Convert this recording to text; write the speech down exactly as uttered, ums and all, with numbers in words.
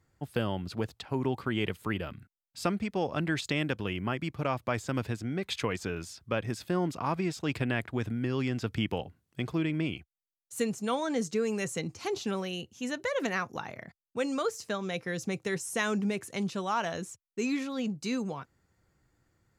films with total creative freedom. Some people understandably might be put off by some of his mixed choices, but his films obviously connect with millions of people, including me. Since Nolan is doing this intentionally, he's a bit of an outlier. When most filmmakers make their sound mix enchiladas, they usually do want